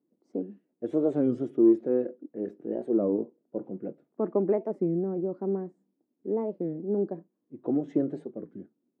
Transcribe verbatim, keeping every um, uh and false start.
Sí. ¿Esos dos años estuviste este, a su lado por completo? Por completo, sí. No, yo jamás la dejé, nunca. ¿Y cómo sientes su partida?